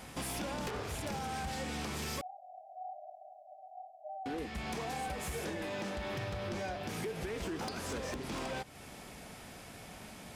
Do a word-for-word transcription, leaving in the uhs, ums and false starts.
Good bass reflexes.